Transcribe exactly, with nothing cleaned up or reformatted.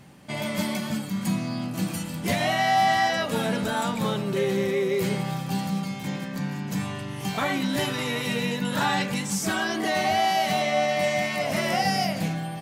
Yeah, what about Monday? Are you living like it's Sunday?